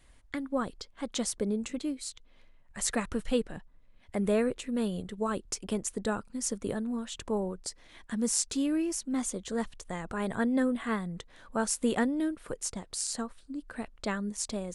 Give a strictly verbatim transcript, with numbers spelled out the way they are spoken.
and white had just been introduced. A scrap of paper, and there it remained, white against the darkness of the unwashed boards, a mysterious message left there by an unknown hand, whilst the unknown footsteps softly crept down the stairs